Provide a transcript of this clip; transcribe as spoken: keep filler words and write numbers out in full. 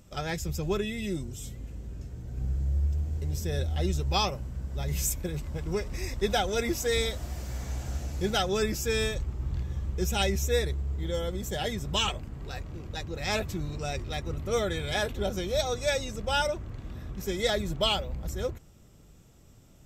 I asked him, so what do you use? And he said, I use a bottle. Like he said, it's not what he said. It's not what he said. It's how he said it. You know what I mean? He said, I use a bottle. Like, like with an attitude, like, like with authority and an attitude. I said, yeah, oh yeah, you use a bottle? He said, yeah, I use a bottle. I said, okay.